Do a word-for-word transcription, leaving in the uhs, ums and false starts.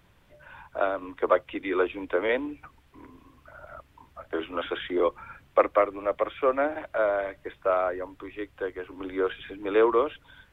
eh, que va adquirir l'Ajuntament a través d'una cessió per part d'una persona, eh, que està, hi ha un projecte que és un milió sis-cents mil euros,